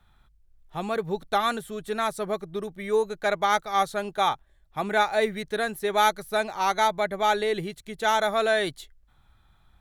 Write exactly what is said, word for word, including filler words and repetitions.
हमर भुगतान सूचनासभक दुरुपयोग करबाक आशङ्का हमरा एहि वितरण सेवाक सङ्ग आगाँ बढ़बा लेल हिचकिचा रहल अछि।